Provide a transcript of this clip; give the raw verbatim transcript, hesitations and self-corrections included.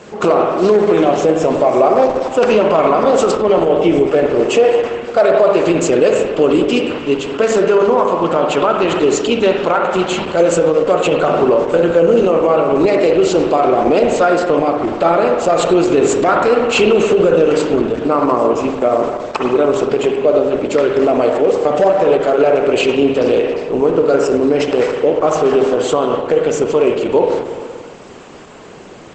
clar, nu prin absență în Parlament, să fie în Parlament, să spună motivul pentru ce, care poate fi înțeles, politic, deci P S D-ul nu a făcut altceva, deci deschide practici care se vor întoarce în capul lor. Pentru că nu e normal în România, te-ai dus în Parlament, să ai stomacul tare, să asculți dezbateri și nu fugă de răspundere. N-am auzit ca Ungreanu să plece cu coada de picioare când n-a mai fost. Rapoartele care le are președintele, în momentul în care se numește o astfel de persoană, cred că sunt fără echivoc.